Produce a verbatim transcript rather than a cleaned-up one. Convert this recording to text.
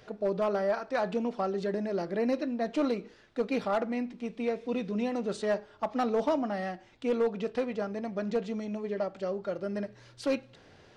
ਇੱਕ ਪੌਦਾ ਲਾਇਆ ਅਤੇ ਅੱਜ ਉਹਨੂੰ ਫਲ ਜਿਹੜੇ ਨੇ ਲੱਗ ਰਹੇ ਨੇ। ਤੇ ਨੈਚੁਰਲੀ ਕਿਉਂਕਿ ਹਾਰਡ ਮਿਹਨਤ ਕੀਤੀ ਹੈ, ਪੂਰੀ ਦੁਨੀਆ ਨੂੰ ਦੱਸਿਆ, ਆਪਣਾ ਲੋਹਾ ਬਣਾਇਆ ਕਿ ਲੋਕ ਜਿੱਥੇ ਵੀ ਜਾਂਦੇ ਨੇ ਬੰਜਰ ਜ਼ਮੀਨ ਨੂੰ ਵੀ ਜਿਹੜਾ ਉਪਜਾਊ ਕਰ ਦਿੰਦੇ ਨੇ। ਸੋ